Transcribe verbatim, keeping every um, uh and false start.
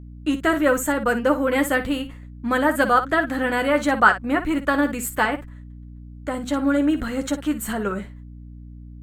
इतर व्यवसाय बंद होण्यासाठी मला जबाबदार धरणाऱ्या ज्या बातम्या फिरताना दिसतायत, त्यांच्यामुळे मी भयचकित झालोय.